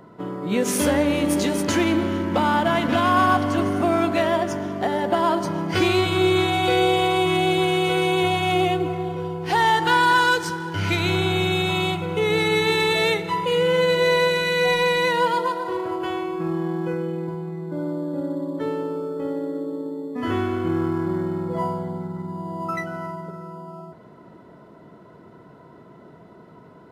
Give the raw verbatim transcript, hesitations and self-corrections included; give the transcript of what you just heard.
You say it's just dream, but I love to forget about him, about him.